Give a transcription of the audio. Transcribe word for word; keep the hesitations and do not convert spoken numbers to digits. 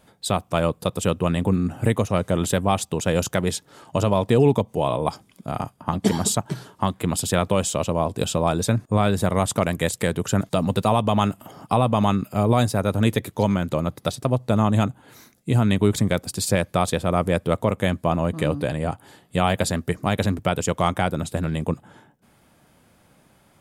saattaa jo, saattaisi joutua niin kuin rikosoikeudelliseen vastuuseen, jos kävisi osavaltion ulkopuolella ää, hankkimassa, hankkimassa siellä toisessa osavaltiossa laillisen, laillisen raskauden keskeytyksen. Mutta Alabaman, Alabaman lainsäätäjät on itsekin kommentoinut, että tässä tavoitteena on ihan, ihan niin kuin yksinkertaisesti se, että asia saadaan vietyä korkeimpaan oikeuteen mm-hmm. ja, ja aikaisempi, aikaisempi päätös, joka on käytännössä tehnyt niin kuin